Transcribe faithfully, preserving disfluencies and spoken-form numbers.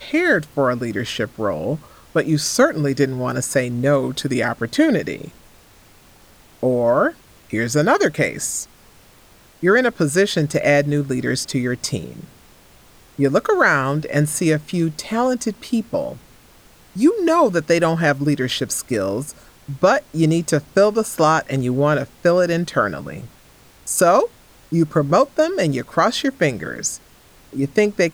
prepared for a leadership role, but you certainly didn't want to say no to the opportunity. Or, here's another case. You're in a position to add new leaders to your team. You look around and see a few talented people. You know that they don't have leadership skills, but you need to fill the slot and you want to fill it internally. So, you promote them and you cross your fingers. You think they